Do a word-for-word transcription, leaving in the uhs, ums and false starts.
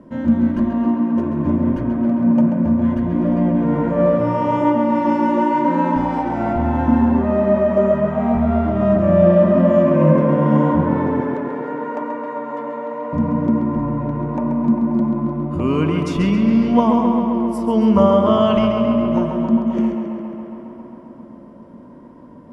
河里青蛙从哪里来？